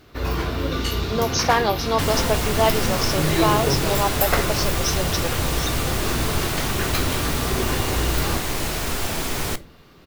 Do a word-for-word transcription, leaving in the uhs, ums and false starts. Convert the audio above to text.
No obstant els nobles partidaris dels seus rivals no van patir persecucions greus.